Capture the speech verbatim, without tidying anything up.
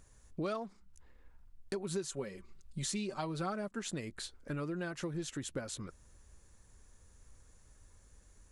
Well, it was this way. You see, I was out after snakes and other natural history specimens.